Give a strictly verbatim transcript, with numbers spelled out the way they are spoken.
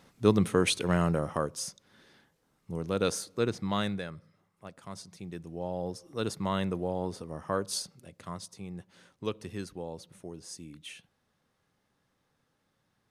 Build them first around our hearts. Lord, let us let us mind them like Constantine did the walls. Let us mind the walls of our hearts, like Constantine looked to his walls before the siege.